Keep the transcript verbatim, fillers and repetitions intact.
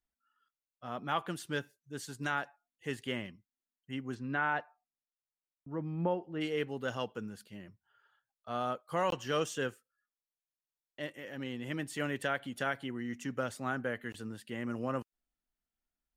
Uh, Malcolm Smith, this is not his game. He was not remotely able to help in this game. Uh, Carl Joseph, I, I mean, him and Sione Takitaki were your two best linebackers in this game, and one of